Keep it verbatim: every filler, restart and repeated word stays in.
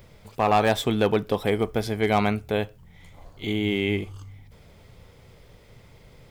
para el área sur de Puerto Rico específicamente. Y